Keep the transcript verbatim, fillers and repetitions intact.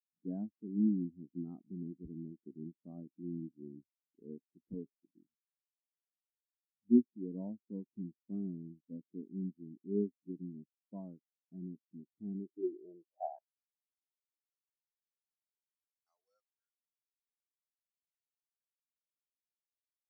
gasoline has not been able to make it inside the engine where it's supposed to be. This would also confirm that your engine is getting a spark and it's mechanically intact.